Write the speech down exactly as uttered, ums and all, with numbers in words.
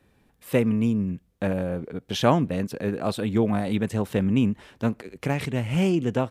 feminien uh, persoon bent, uh, als een jongen en je bent heel feminien, dan k- krijg je de hele dag